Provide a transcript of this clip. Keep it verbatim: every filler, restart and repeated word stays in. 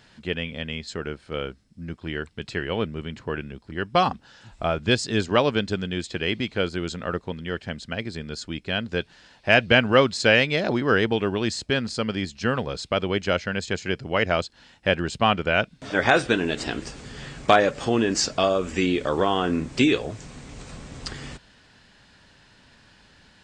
getting any sort of uh, nuclear material and moving toward a nuclear bomb. Uh, this is relevant in the news today because there was an article in the New York Times Magazine this weekend that had Ben Rhodes saying, yeah, we were able to really spin some of these journalists. By the way, Josh Earnest yesterday at the White House had to respond to that. There has been an attempt by opponents of the Iran deal